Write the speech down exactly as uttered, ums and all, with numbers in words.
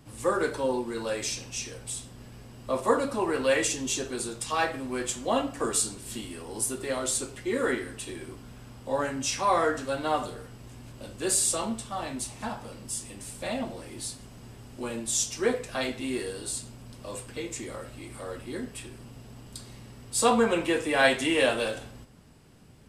vertical relationships. A vertical relationship is a type in which one person feels that they are superior to or in charge of another. And this sometimes happens in families when strict ideas of patriarchy are adhered to. Some women get the idea that